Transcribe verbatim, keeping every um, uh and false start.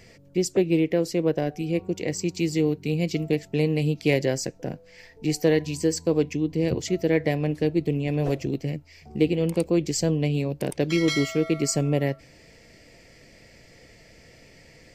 जिस पर गिरेटा उसे बताती है कुछ ऐसी चीज़ें होती हैं जिनको एक्सप्लेन नहीं किया जा सकता। जिस तरह जीसस का वजूद है उसी तरह डेमन का भी दुनिया में वजूद है, लेकिन उनका कोई जिस्म नहीं होता, तभी वो दूसरों के जिस्म में रहता।